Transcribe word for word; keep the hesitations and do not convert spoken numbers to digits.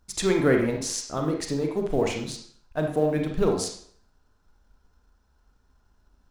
These two ingredients are mixed in equal portions and formed into pills.